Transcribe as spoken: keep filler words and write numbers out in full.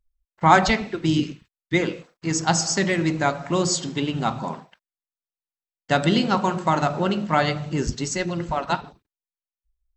project to be built is associated with a closed billing account. The billing account for the owning project is disabled for the